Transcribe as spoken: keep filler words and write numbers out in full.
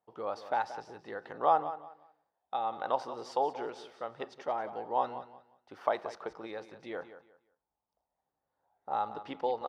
will go as fast as the deer can run, um, and also the soldiers from his tribe will run to fight as quickly as the deer. Um, the people